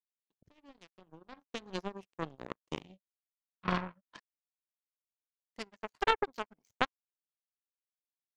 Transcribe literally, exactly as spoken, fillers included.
최근에 약간 로망 때문에 사고 싶어하는 것 같아. 아. 근데 살아본 적은 있어?